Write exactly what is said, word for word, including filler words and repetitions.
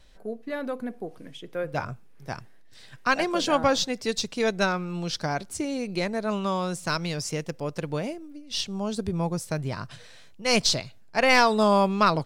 kuplja dok ne pukneš i to je da, to. Da. A ne možemo da... baš niti očekivati da muškarci generalno sami osjete potrebu, e, viš, možda bi mogao sad ja. Neće. Realno malo